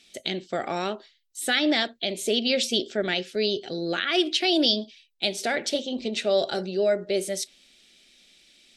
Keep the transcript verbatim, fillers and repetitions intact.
and for all. Sign up and save your seat for my free live training and start taking control of your business.